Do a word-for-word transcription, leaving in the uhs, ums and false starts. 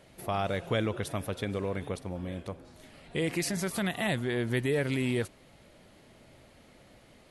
fare quello che stanno facendo loro in questo momento. E che sensazione è vederli